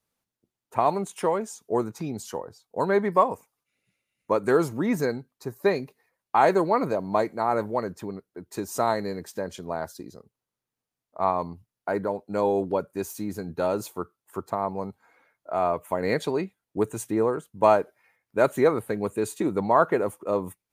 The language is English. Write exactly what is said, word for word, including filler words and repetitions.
Tomlin's choice or the team's choice, or maybe both. But there's reason to think either one of them might not have wanted to, to sign an extension last season. Um, I don't know what this season does for, for Tomlin uh, financially with the Steelers, but that's the other thing with this too. The market of, of